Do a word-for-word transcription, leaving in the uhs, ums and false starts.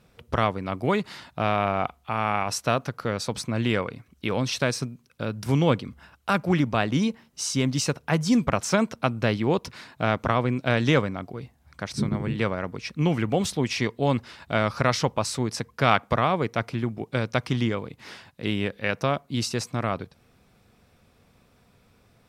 правой ногой, а остаток, собственно, левой. И он считается двуногим. А Кулибали семьдесят один процент отдает правой, левой ногой. Кажется, у него левая рабочая. Ну, в любом случае, он э, хорошо пасуется как правой, так и, любо, э, так и левой. И это, естественно, радует.